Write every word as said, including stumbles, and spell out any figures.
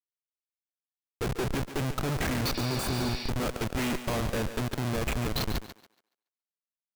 But the different countries initially did not agree on an international system.